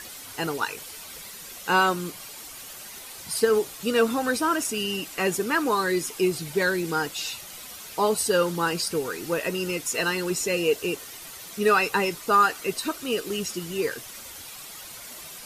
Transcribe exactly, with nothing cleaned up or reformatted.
and a life. Um, so, you know, Homer's Odyssey as a memoirs is very much also my story. What I mean, it's, and I always say it, it, you know, I, I had thought, it took me at least a year